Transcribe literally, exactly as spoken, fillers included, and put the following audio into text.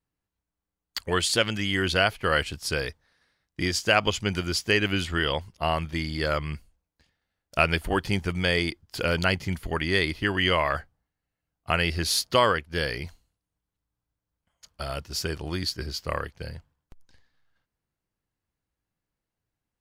or seventy years after, I should say, the establishment of the State of Israel on the um, on the fourteenth of May, uh, nineteen forty-eight. Here we are on a historic day, uh, to say the least, a historic day.